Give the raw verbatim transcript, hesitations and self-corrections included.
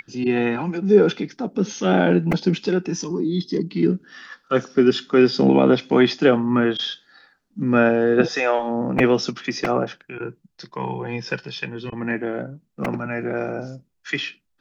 E é, oh meu Deus, o que é que está a passar? Nós temos de ter atenção a isto e aquilo. Claro que depois as coisas são levadas para o extremo, mas, mas assim, a um nível superficial, acho que tocou em certas cenas de uma maneira, de uma maneira fixe.